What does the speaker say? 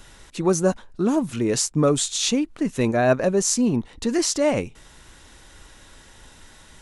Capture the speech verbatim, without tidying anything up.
She was the loveliest, most shapely thing I have ever seen to this day.